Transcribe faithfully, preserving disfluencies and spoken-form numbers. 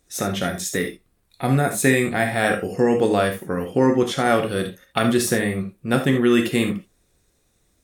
Sunshine State. I'm not saying I had a horrible life or a horrible childhood. I'm just saying nothing really came